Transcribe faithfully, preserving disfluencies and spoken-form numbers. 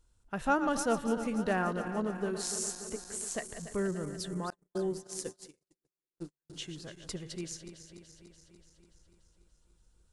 I found myself looking down at one of those thick-set Burmans whom I always associated with choose activities.